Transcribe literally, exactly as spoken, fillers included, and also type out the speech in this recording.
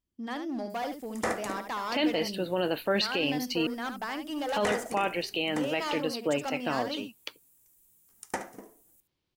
Tempest was one of the first games to use color Quadriscan vector display technology.